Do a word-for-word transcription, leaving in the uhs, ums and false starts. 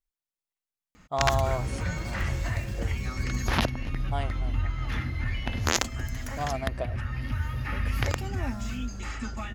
ああ、はいはいはい。まあなんか